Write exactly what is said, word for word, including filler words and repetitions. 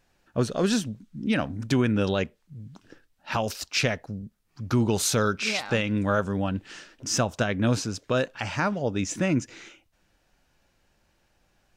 I was, I was just, you know, doing the like health check Google search yeah. thing where everyone self-diagnoses, but I have all these things.